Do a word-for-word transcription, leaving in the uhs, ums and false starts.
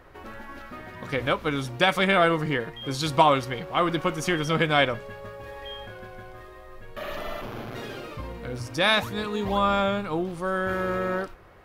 Okay, nope, but there's definitely a hidden item over here. This just bothers me. Why would they put this here? There's no hidden item. There's definitely one over